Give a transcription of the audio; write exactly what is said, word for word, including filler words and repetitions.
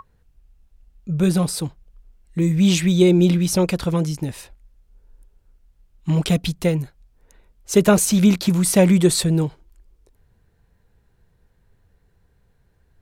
Besançon, le huit juillet mille huit cent quatre-vingt-dix-neuf. Mon capitaine, c'est un civil qui vous salue de ce nom.